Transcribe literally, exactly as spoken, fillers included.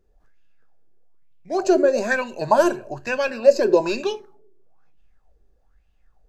Muchos me dijeron, Omar, ¿usted va a la iglesia el domingo?